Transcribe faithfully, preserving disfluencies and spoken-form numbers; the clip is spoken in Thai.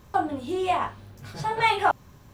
คนหนึ่งเฮียช่างแม่งเถอะ